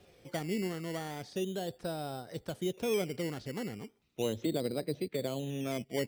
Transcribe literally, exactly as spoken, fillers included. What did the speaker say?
camino, una nueva senda esta, esta fiesta durante toda una semana, ¿no? Pues sí, la verdad que sí, que era una apuesta